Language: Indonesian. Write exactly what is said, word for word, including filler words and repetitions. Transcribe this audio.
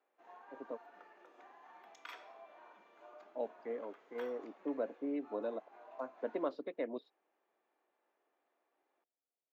Aku tahu. Oke oke, itu berarti bolehlah. Wah, berarti masuknya kayak mus